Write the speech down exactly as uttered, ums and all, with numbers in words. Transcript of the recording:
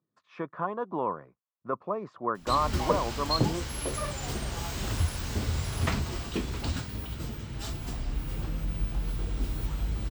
Shekinah glory, the place where God dwells among his people.